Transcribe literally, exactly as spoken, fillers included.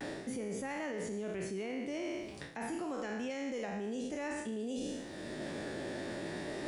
en sala del señor presidente, así como también de las ministras y ministros